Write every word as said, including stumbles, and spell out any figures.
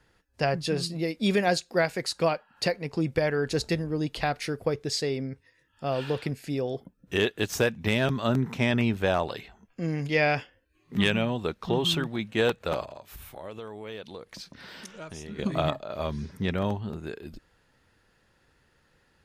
that mm-hmm. just yeah, even as graphics got technically better, just didn't really capture quite the same uh, look and feel. It, it's that damn uncanny valley. Mm, yeah. You know, the closer mm-hmm. we get, the farther away it looks. Absolutely. Uh, um, you know, the,